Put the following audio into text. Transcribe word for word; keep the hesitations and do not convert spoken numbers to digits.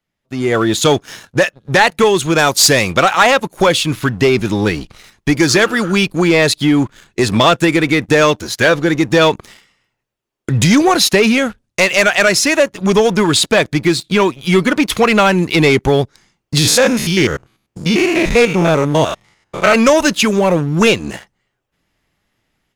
the area. So that that goes without saying. But I, I have a question for David Lee, because every week we ask you, is Monte going to get dealt? Is Steph going to get dealt? Do you want to stay here? And, and and I say that with all due respect, because, you know, you're going to be twenty-nine in April. Your seventh year. Yeah, no matter what. But I know that you want to win.